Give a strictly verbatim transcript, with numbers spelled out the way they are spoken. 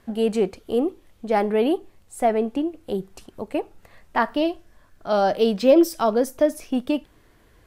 Gazette in January seventeen এইটি। ওকে, তাকে এই James Augustus হিকে